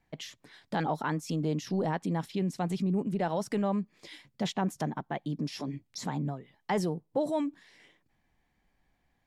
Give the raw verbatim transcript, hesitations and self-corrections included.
dann auch anziehen, den Schuh. Er hat ihn nach vierundzwanzig Minuten wieder rausgenommen. Da stand es dann aber eben schon zwei null. Also Bochum